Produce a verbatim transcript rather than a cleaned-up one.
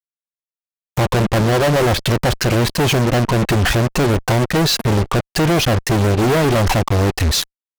Acompañaba de las tropas terrestres un gran contingente de tanques, helicópteros, artillería y lanzacohetes.